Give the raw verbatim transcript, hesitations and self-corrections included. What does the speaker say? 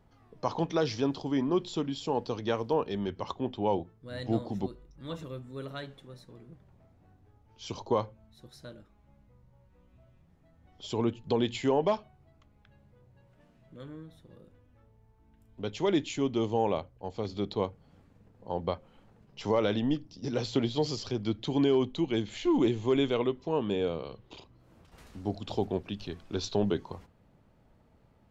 Par contre, là, je viens de trouver une autre solution en te regardant, et mais par contre, waouh. Ouais, beaucoup, non, faut... beaucoup. Moi, j'aurais wall ride, tu vois, sur le... Sur quoi? Sur ça, là. Sur le... Dans les tuyaux en bas? Non, non, sur... Bah, tu vois les tuyaux devant, là, en face de toi. En bas. Tu vois, à la limite, la solution, ce serait de tourner autour et, pfiou, et voler vers le point, mais... Euh... Beaucoup trop compliqué. Laisse tomber, quoi.